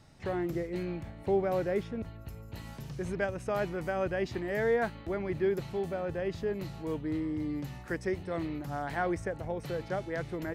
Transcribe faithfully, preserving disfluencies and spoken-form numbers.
try and get in full validation. This is about the size of a validation area. When we do the full validation, we'll be critiqued on uh, how we set the whole search up. We have to imagine